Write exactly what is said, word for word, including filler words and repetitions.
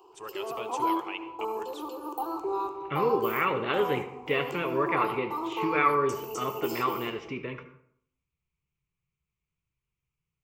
It's workout. It's about a two-hour hike upwards. Oh wow, that is a definite workout to get two hours up the mountain at a steep incline.